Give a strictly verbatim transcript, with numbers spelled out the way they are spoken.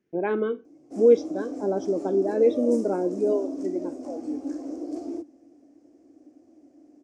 El diagrama muestra a las localidades en un radio de de Marconi.